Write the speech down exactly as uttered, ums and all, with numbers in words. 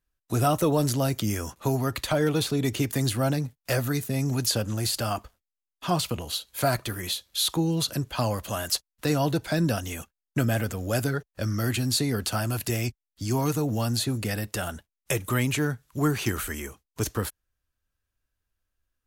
Without the ones like you, who work tirelessly to keep things running, everything would suddenly stop. Hospitals, factories, schools, and power plants, they all depend on you. No matter the weather, emergency, or time of day, you're the ones who get it done. At Grainger, we're here for you with prof-